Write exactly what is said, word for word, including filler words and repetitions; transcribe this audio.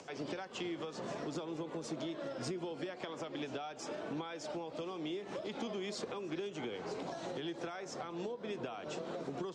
mais interativas, os alunos vão conseguir desenvolver aquelas habilidades mais com autonomia e tudo isso é um grande ganho. Ele traz a mobilidade. O